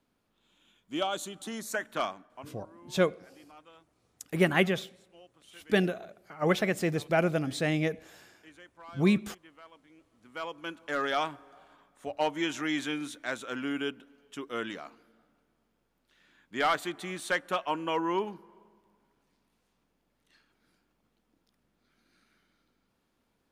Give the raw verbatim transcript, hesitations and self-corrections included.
The I C T sector. For. So, again, I just spend, I wish I could say this better than I'm saying it. We developing development area for obvious reasons, as alluded to earlier. The I C T sector on Nauru